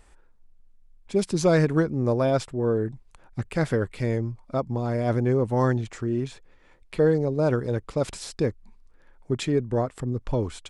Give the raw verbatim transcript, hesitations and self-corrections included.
Just as I had written the last word, a Kaffir came up my avenue of orange trees, carrying a letter in a cleft stick, which he had brought from the post.